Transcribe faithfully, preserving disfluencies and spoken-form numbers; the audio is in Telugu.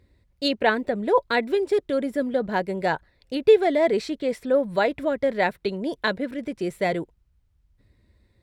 ఈ ప్రాంతంలో అడ్వెంచర్ టూరిజంలో భాగంగా ఇటీవల రిషికేశ్లో వైట్ వాటర్ రాఫ్టింగ్ని అభివృద్ధి చేశారు.